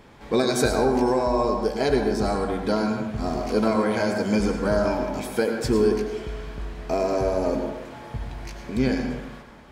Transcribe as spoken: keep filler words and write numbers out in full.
But like I said, overall, the edit is already done. Uh, it already has the Mister Brown effect to it. Uh, yeah.